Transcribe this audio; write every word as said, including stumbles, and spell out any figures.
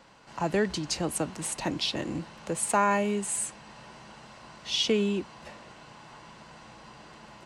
other details of this tension, the size, shape,